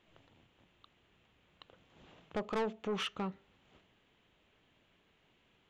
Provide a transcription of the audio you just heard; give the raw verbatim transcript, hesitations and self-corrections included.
покров пушка.